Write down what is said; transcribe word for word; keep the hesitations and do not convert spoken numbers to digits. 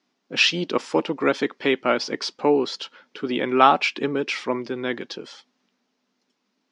A sheet of photographic paper is exposed to the enlarged image from the negative.